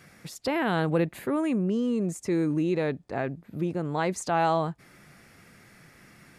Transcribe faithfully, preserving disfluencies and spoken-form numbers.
understand what it truly means to lead a, a vegan lifestyle.